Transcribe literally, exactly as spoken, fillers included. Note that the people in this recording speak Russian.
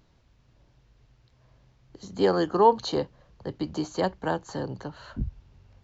сделай громче на пятьдесят процентов